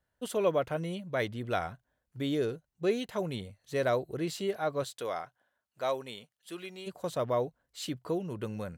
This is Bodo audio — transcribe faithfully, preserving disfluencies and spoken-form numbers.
सल'बाथानि बायदिब्ला, बेयो बै थावनि जेराव ऋषि आगस्त्यआ गावनि जुलिनि खसाबाव शिबखौ नुदोंमोन।